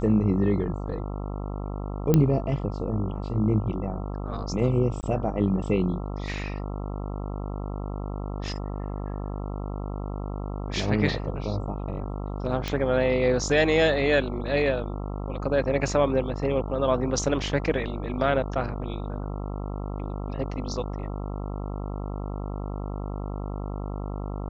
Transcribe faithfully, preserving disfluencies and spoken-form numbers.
send his regards back. قول لي بقى آخر سؤال عشان ننهي اللعبة، اه ما استنى. هي السبع المثاني؟ مش لو أنا فاكر. اعتبرتها صح يعني. صراحة مش فاكر انا ايه، بس يعني هي هي الآية ولقد آتيناك سبعة من المثاني والقرآن العظيم، بس انا مش فاكر ال- المعنى بتاعها في ال- في الحتة دي بالظبط يعني.